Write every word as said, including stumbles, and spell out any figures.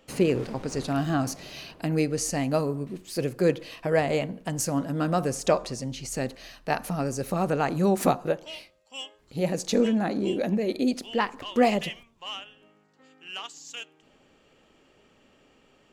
field opposite our house, and we were saying, oh, sort of good, hooray, and, and so on. And my mother stopped us and she said, that father's a father like your father. He has children like you and they eat black bread.